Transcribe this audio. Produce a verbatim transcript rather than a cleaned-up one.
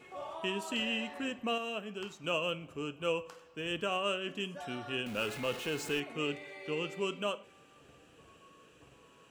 His secret mind as none could know. They dived into him as much as they could. George would not